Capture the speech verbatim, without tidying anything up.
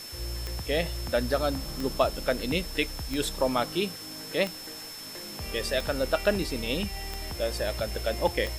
Oke, dan jangan lupa tekan ini tick use chroma key. Oke. Oke, saya akan letakkan di sini dan saya akan tekan OK.